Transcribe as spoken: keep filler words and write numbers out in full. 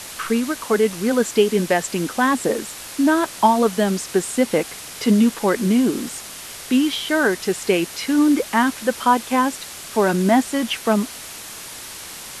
pre-recorded real estate investing classes, not all of them specific to Newport News. Be sure to stay tuned after the podcast for a message from